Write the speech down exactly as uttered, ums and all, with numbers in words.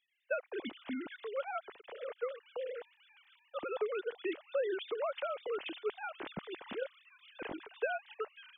Big players, so watch out for just what happens to me.